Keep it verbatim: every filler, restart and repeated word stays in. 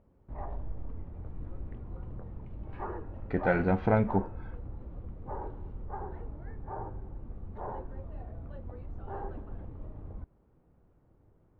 ¿Qué tal, Gianfranco?